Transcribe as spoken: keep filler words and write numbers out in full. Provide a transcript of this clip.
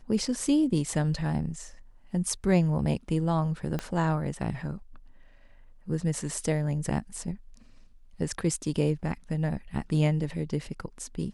We shall see thee sometimes, and spring will make thee long for the flowers, I hope," was Missus Sterling's answer, as Christie gave back the note at the end of her difficult speech.